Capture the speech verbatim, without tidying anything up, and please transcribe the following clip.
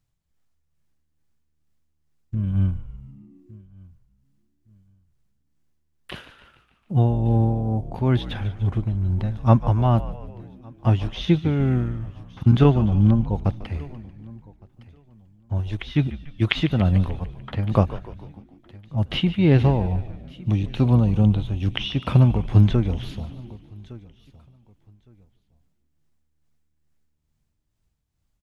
음, 음, 음, 음. 어, 그걸 잘 모르겠는데. 아, 아마, 아, 육식을 본 적은 없는 것 같아. 어, 육식, 육식은 아닌 것 같아. 그러니까, 어, 티비에서, 뭐 유튜브나 이런 데서 육식하는 걸 본 적이 없어.